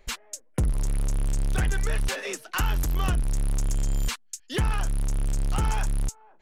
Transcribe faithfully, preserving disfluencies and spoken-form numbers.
Deine Mitte ist Arsch, Mann! Ja! Ah!